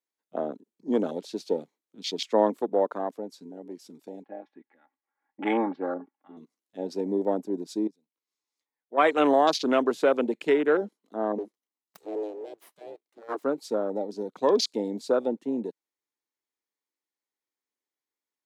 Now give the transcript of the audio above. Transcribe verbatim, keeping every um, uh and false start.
uh, you know, it's just a it's a strong football conference, and there'll be some fantastic uh, games there um, as they move on through the season. Whiteland lost to number seven Decatur um, in the Mid-State Conference. Uh, that was a close game, seventeen to